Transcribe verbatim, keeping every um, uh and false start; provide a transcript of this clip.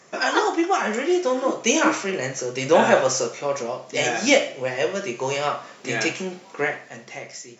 But a lot of people I really don't know. They are freelancer. They don't yeah. have a secure job, yeah. and yet wherever they going out, they yeah. taking Grab and taxi.